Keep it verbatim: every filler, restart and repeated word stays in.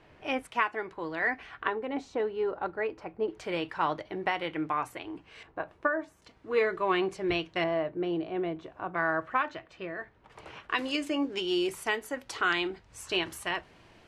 It's Catherine Pooler. I'm going to show you a great technique today called embedded embossing. But first, we're going to make the main image of our project here. I'm using the Sense of Time stamp set